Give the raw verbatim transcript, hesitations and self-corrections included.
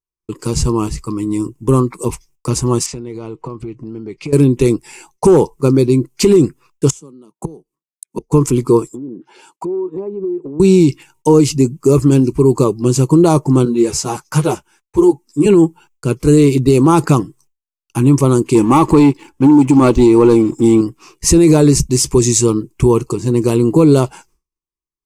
Casamance coming brunt of Casamance Senegal conflict member caring thing ko gameding killing the son ko conflict ko ko we urge the government puruka mansakunda kumandi ya sakata puruk you know katre ide makang anim fanan ke makoy min mujumati wala in Senegalese disposition toward Senegal ngola